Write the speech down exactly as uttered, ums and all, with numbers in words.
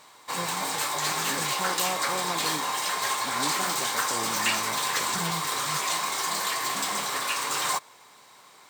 ผมชอบว่าเพราะมันเป็นหนังสร้างจากการ์ตูนนะครับ